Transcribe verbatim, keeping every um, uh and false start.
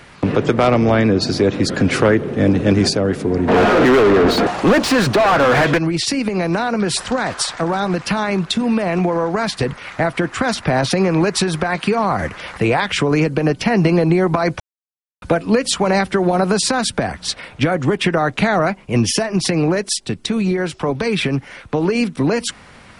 But the bottom line is, is that he's contrite and, and he's sorry for what he did. He really is. Litz's daughter had been receiving anonymous threats around the time two men were arrested after trespassing in Litz's backyard. They actually had been attending a nearby. But Litz went after one of the suspects. Judge Richard Arcara, in sentencing Litz to two years probation, believed Litz